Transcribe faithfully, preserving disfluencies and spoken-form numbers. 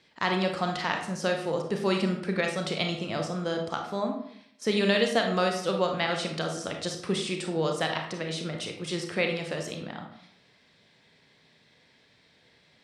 adding your contacts and so forth before you can progress onto anything else on the platform. So you'll notice that most of what MailChimp does is like just push you towards that activation metric, which is creating your first email.